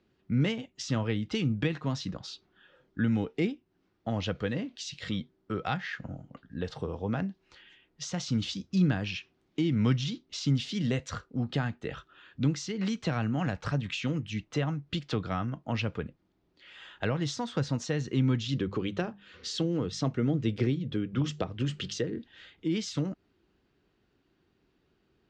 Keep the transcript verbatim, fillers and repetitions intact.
Mais c'est en réalité une belle coïncidence. Le mot « e » en japonais, qui s'écrit E H en lettres romanes, ça signifie image. Et moji signifie lettre ou caractère. Donc c'est littéralement la traduction du terme pictogramme en japonais. Alors les cent soixante-seize emojis de Kurita sont simplement des grilles de douze par douze pixels et sont